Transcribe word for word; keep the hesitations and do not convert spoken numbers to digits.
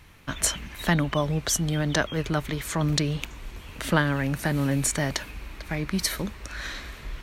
fennel bulbs, and you end up with lovely frondy flowering fennel instead. Very beautiful.